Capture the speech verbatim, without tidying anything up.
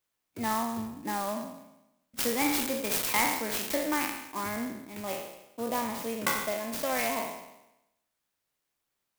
No, no. So then she did this test where she took my arm and like pulled down my sleeve and she said, I'm sorry I had